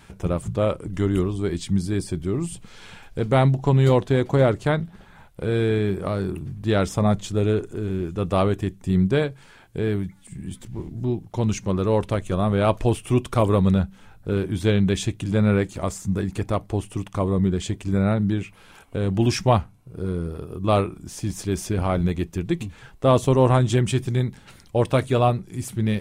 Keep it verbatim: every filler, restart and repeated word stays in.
tarafta görüyoruz ve içimizde hissediyoruz. E, ben bu konuyu ortaya koyarken e, diğer sanatçıları e, da davet ettiğimde e, işte bu, bu konuşmaları ortak yalan veya post-truth kavramını e, üzerinde şekillenerek, aslında ilk etap post-truth kavramıyla şekillenen bir e, buluşmalar silsilesi haline getirdik. Daha sonra Orhan Cemşet'in Ortak Yalan ismini